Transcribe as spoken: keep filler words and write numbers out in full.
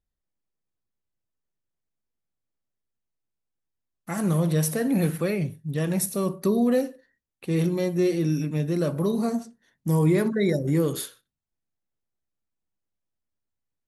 Ah, no, ya este año se fue. Ya en este octubre, que es el mes de, el mes de las brujas, noviembre y adiós.